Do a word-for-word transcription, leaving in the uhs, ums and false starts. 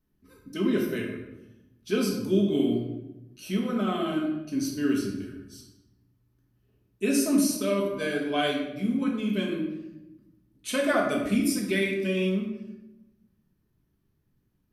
do me a favor. Just Google QAnon conspiracy theories. It's some stuff that, like, you wouldn't even... Check out the Pizzagate thing.